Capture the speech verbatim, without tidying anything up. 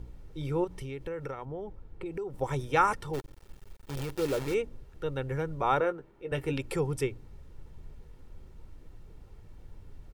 इहो थिएटर ड्रामो केॾो वाहियात हो। इएं पियो लॻे त नंढड़नि ॿारनि इन खे लिखियो हुजे।